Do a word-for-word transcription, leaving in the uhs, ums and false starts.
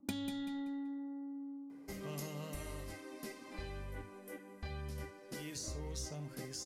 Иисусом Христом.